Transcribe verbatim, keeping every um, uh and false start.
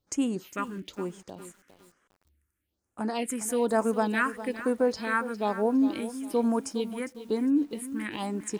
tief. Warum tue ich das? Und als ich so darüber nachgegrübelt habe, warum ich so motiviert bin, ist mir ein Zitat